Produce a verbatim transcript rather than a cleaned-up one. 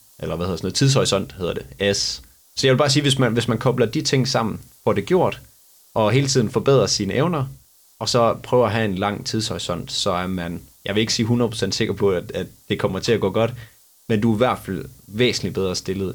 eller hvad hedder sådan noget, tidshorisont hedder det, S. Så jeg vil bare sige, hvis man, hvis man kobler de ting sammen, får det gjort, og hele tiden forbedrer sine evner, og så prøver at have en lang tidshorisont, så er man, jeg vil ikke sige hundrede procent sikker på, at, at det kommer til at gå godt, men du er i hvert fald væsentligt bedre stillet,